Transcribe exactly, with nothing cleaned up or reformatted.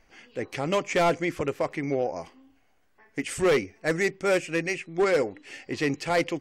They cannot charge me for the fucking water. It's free. Every person in this world is entitled